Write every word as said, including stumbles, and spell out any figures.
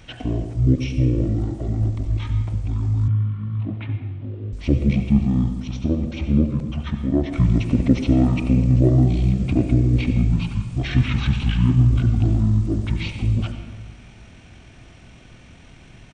mocno, ale, ale na pewno się nie poddajemy i walczymy. Są pozytywy ze strony psychologii, uczucie porażki dla sportowca jest porównywalne z utratą osoby bliskiej. Na szczęście wszyscy żyjemy, możemy dalej walczyć z tym